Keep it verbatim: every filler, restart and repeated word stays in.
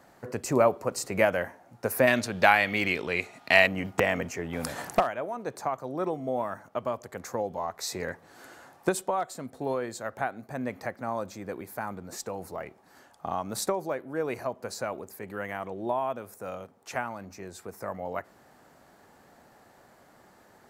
The two outputs together, the fans would die immediately and you'd damage your unit. All right, I wanted to talk a little more about the control box here. This box employs our patent-pending technology that we found in the Stovelight. Um, the Stovelight really helped us out with figuring out a lot of the challenges with thermoelectric.